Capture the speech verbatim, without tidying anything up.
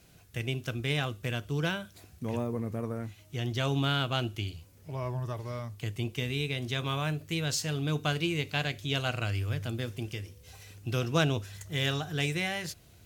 Tenim també el Pere Tura. Hola, bona tarda. I en Jaume Avanti. Hola, bona tarda. Que tinc que dir que en Jaume Avanti va ser el meu padrí de cara aquí a la ràdio, eh? També ho tinc que dir. Doncs, bueno, eh, la, la idea és